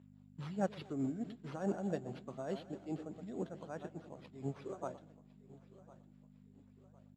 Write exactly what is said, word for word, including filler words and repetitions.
Sie hat sich bemüht, seinen Anwendungsbereich mit den von ihr unterbreiteten Vorschlägen zu erweitern.